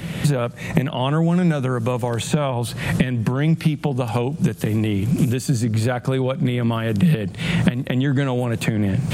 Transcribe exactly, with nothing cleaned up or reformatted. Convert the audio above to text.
up and honor one another above ourselves and bring people the hope that they need. This is exactly what Nehemiah did, and, and you're going to want to tune in.